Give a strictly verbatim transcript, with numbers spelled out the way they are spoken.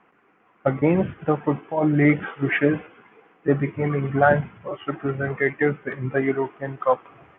Against the Football League's wishes, they became England's first representatives in the European Cup.